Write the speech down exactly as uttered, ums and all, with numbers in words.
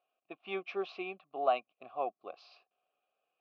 The future seemed blank and hopeless.